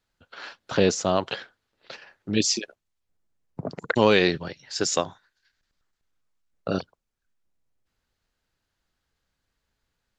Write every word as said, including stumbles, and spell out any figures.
Très simple. Mais si... Oui, oui, c'est ça. Euh,